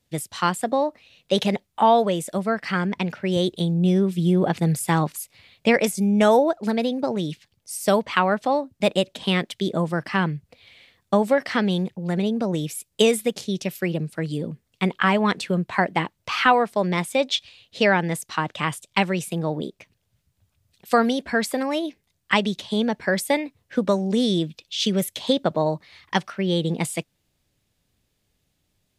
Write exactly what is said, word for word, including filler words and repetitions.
is possible, they can always overcome and create a new view of themselves. There is no limiting belief so powerful that it can't be overcome. Overcoming limiting beliefs is the key to freedom for you. And I want to impart that powerful message here on this podcast every single week. For me personally, I became a person who believed she was capable of creating a success.